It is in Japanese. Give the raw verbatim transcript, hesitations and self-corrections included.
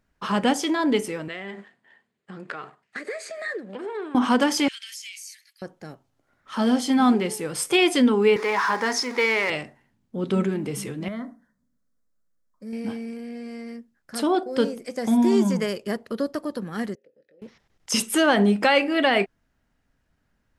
裸足なんですよね。なんか。裸足なの？うん、裸足、裸足。知らなかった。裸足なんですよ。ステージの上で裸足で踊るんですよね。えなー、かちょっと、っこいい。え、じゃあうステージん。でや、踊ったこともあるってこと？実はにかいぐらい